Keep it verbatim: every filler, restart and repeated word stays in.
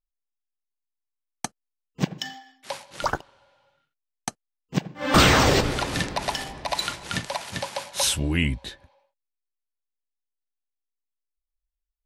Sweet.